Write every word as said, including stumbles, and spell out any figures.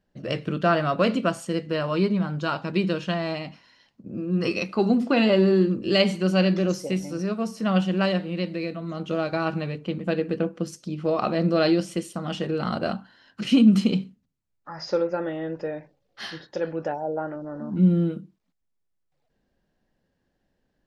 È brutale, ma poi ti passerebbe la voglia di mangiare, capito? Cioè, mh, e comunque l- l'esito sarebbe lo Sì. stesso. Se io fossi una macellaia finirebbe che non mangio la carne perché mi farebbe troppo schifo, avendola io stessa macellata. Quindi, Assolutamente. In tutte le budella, no, no, no. mm,